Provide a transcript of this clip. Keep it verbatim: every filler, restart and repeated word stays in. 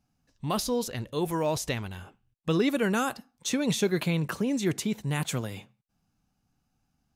Muscles and overall stamina. Believe it or not, chewing sugarcane cleans your teeth naturally.